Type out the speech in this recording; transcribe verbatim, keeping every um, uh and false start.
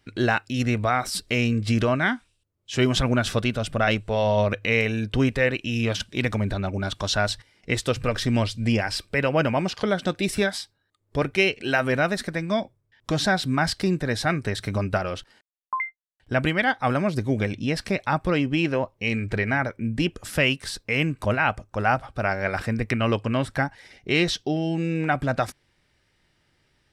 la Idibus en Girona. Subimos algunas fotitos por ahí por el Twitter y os iré comentando algunas cosas estos próximos días. Pero bueno, vamos con las noticias, porque la verdad es que tengo cosas más que interesantes que contaros. La primera, hablamos de Google, y es que ha prohibido entrenar deepfakes en Colab. Colab, para la gente que no lo conozca, es una plataforma